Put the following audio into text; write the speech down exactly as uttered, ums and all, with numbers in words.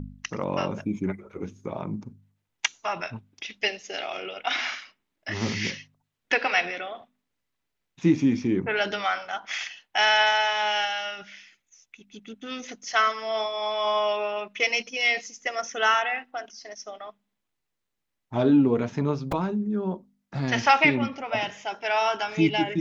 Però Vabbè, sì, sì, è interessante. vabbè, ci penserò allora. Tocca a me, vero? Sì, sì, sì. Per la domanda. Eh, tu, tu, tu, tu, facciamo pianeti nel sistema solare? Quanti ce ne sono? Allora, se non sbaglio, Cioè, eh, so che è sembra... controversa, però dammi Sì, sì, la sì,